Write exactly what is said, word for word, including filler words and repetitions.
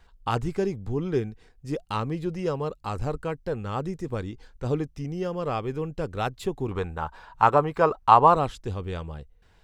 আধিকারিক বললেন যে আমি যদি আমার আধার কার্ডটা না দিতে পারি তাহলে তিনি আমার আবেদনটা গ্রাহ্য করবেন না। আগামীকাল আবার আসতে হবে আমায়।